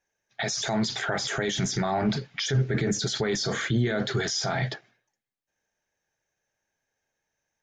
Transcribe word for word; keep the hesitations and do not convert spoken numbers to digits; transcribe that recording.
As Tom's frustrations mount, Chip begins to sway Sophia to his side.